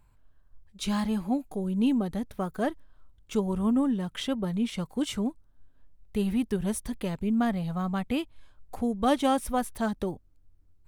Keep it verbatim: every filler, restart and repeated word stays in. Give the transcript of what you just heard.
જ્યારે હું કોઈની મદદ વગર ચોરોનું લક્ષ્ય બની શકું છું તેવી દૂરસ્થ કેબિનમાં રહેવા માટે ખૂબ જ અસ્વસ્થ હતો.